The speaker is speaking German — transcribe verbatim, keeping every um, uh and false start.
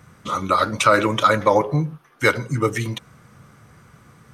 Anlagenteile und Einbauten werden überwiegend